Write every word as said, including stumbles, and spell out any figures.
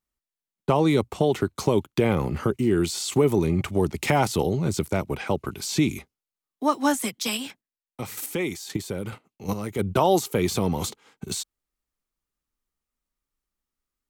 Dahlia pulled her cloak down, her ears swiveling toward the castle as if that would help her to see. What was it, Jay? A face, he said. Like a doll's face, almost.